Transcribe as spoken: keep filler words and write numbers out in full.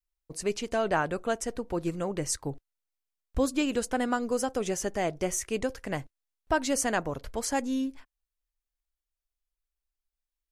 Cvičitel dá do klece tu podivnou desku. Později dostane Mango za to, že se té desky dotkne, pak že se na bord posadí